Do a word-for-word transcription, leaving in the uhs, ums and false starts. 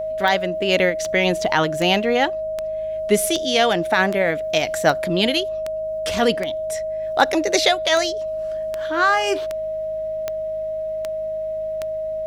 drive-in theater experience to Alexandria, the C E O and founder of A X L Community, Kelly Grant. Welcome to the show, Kelly. Hi.